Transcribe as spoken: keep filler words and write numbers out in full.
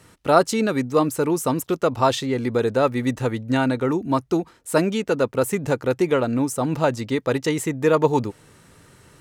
ಪ್ರಾಚೀನ ವಿದ್ವಾಂಸರು ಸಂಸ್ಕೃತ ಭಾಷೆಯಲ್ಲಿ ಬರೆದ ವಿವಿಧ ವಿಜ್ಞಾನಗಳು ಮತ್ತು ಸಂಗೀತದ ಪ್ರಸಿದ್ಧ ಕೃತಿಗಳನ್ನು ಸಂಭಾಜಿಗೆ ಪರಿಚಯಿಸಿದ್ದಿರಬಹುದು.